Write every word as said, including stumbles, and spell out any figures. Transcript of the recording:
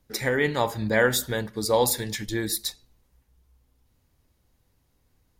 The criterion of embarrassment was also introduced.